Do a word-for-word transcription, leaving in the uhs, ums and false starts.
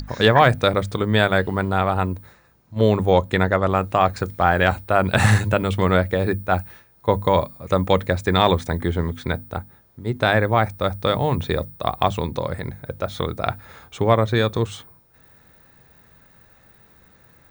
Ja vaihtoehdosta tuli mieleen, kun mennään vähän moonwalkina, kävellään taaksepäin, ja tämän, tämän olisi voinut ehkä esittää koko tämän podcastin alustan kysymyksen, että mitä eri vaihtoehtoja on sijoittaa asuntoihin. Että tässä oli tämä suora sijoitus,